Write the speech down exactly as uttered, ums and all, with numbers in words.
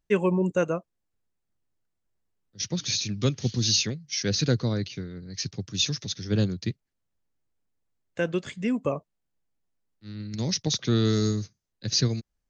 et remontada? Je pense que c'est une bonne proposition. Je suis assez d'accord avec, euh, avec cette proposition. Je pense que je vais la noter. T'as d'autres idées ou pas? Hum, non, je pense que F C Remontada